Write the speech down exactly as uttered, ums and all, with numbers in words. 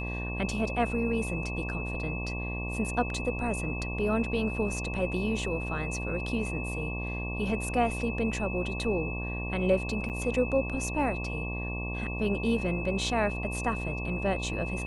and he had every reason to be confident, since up to the present, beyond being forced to pay the usual fines for recusancy, he had scarcely been troubled at all, and lived in considerable prosperity, having even been sheriff at Stafford in virtue of his